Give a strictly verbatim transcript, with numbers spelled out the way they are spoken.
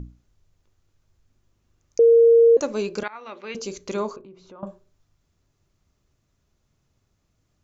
этого играла в этих трех и все